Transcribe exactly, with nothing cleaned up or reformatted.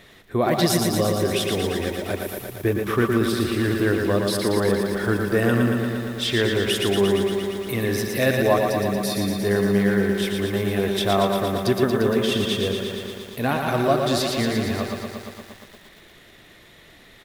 who I just love their story. I've, I've been privileged to hear their love story. I've heard them share their story. And as Ed walked into their marriage, Renee had a child from a different relationship. And I, I love just hearing how